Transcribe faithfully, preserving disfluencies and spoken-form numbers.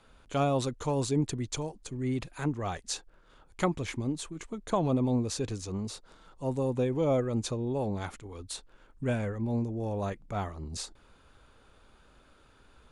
Giles had caused him to be taught to read and write, accomplishments which were common among the citizens, although they were, until long afterwards, rare among the warlike barons.